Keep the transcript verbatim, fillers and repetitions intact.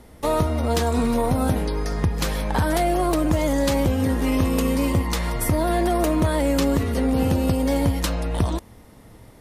amor, ai urmele iubirii, să nu mai uit de mine.